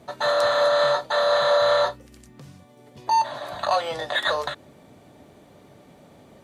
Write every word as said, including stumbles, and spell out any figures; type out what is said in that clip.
All units code.